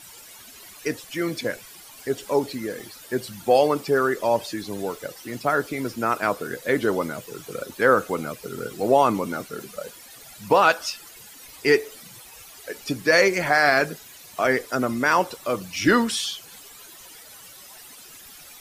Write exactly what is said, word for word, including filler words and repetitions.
It's June tenth. It's O T As. It's voluntary off-season workouts. The entire team is not out there yet. A J wasn't out there today. Derek wasn't out there today. Lawan wasn't out there today. But it today had a, an amount of juice